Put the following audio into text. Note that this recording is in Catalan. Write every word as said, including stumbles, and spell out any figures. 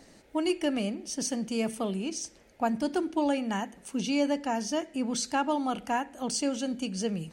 Únicament se sentia feliç quan, tot empolainat, fugia de casa i buscava al mercat els seus antics amics.